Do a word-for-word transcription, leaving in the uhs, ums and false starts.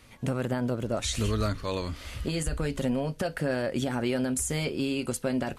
Dobar dan, dobrodošli. Dobar dan, hvala vam. I za koji trenutak javio nam se i gospodin Darko